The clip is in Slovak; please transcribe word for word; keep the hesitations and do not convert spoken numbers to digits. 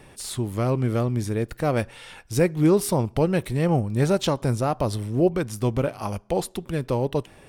sú veľmi, veľmi zriedkavé. Zach Wilson, poďme k nemu. Nezačal ten zápas vôbec dobre, ale postupne to otočil.